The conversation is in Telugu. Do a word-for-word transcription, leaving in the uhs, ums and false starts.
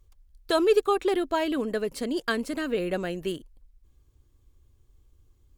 తొమ్మిది కోట్ల రూపాయలు ఉండవచ్చని అంచనా వేయడమైంది.